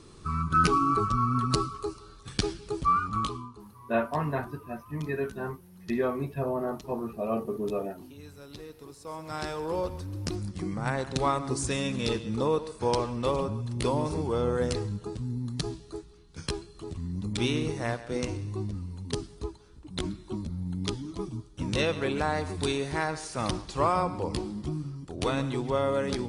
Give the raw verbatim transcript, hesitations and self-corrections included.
در آن لحظه تصمیم گرفتم که یا میتوانم پا به فرار بگذارم Be happy. In every life we have some trouble. But when you worry, you